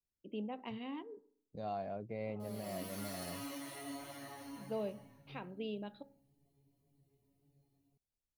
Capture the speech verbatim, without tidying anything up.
Đi tìm đáp án. Rồi, ok, nhanh nè, nhanh nè. Rồi, thảm gì mà không